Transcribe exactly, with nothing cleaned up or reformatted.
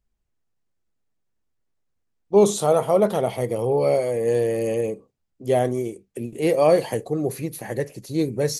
بص انا هقول لك على حاجه. هو آه، يعني ال إيه آي هيكون مفيد في حاجات كتير، بس